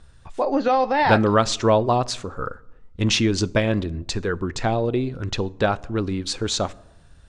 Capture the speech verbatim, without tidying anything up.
What was all that? Then the rest draw lots for her, and she is abandoned to their brutality until death relieves her suffering.